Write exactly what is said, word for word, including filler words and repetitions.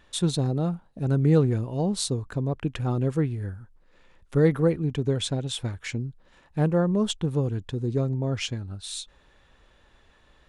Susanna and Amelia also come up to town every year, very greatly to their satisfaction, and are most devoted to the young Marchioness.